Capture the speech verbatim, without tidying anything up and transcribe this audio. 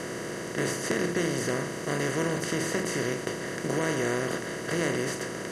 Le style paysan en est volontiers satirique, gouailleur, réaliste,